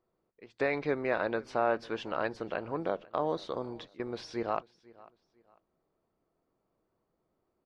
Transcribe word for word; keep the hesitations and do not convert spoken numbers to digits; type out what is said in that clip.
Ich denke mir eine Zahl zwischen eins und hundert aus und ihr müsst sie raten.